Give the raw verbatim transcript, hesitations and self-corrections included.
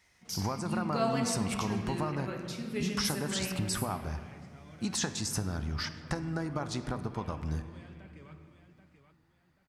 Władze w Ramalli są skorumpowane i przede wszystkim słabe. I trzeci scenariusz, ten najbardziej prawdopodobny.